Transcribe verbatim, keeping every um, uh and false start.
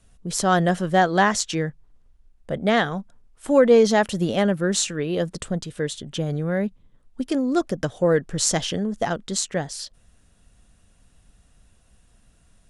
We saw enough of that last year. But now, four days after the anniversary of the twenty-first of January, we can look at the horrid procession without distress.